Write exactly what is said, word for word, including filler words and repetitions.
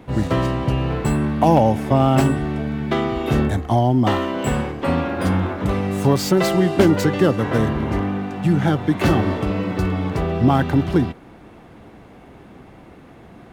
all fine and all mine. For since we've been together, baby, you have become my complete